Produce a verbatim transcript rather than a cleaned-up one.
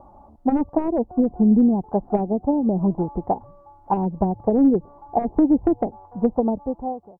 नमस्कार, एसबीएस हिंदी में आपका स्वागत है। मैं हूँ ज्योतिका। आज बात करेंगे ऐसे विषय पर जो समर्पित है